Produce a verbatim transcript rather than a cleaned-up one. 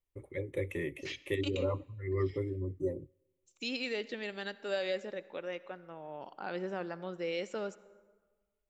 Cuenta que, que, que llora por el golpe que no tiene. Sí, de hecho mi hermana todavía se recuerda de cuando a veces hablamos de eso.